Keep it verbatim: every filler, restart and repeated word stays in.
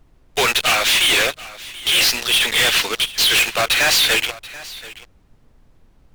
und A vier Gießen Richtung Erfurt zwischen Bad Hersfeld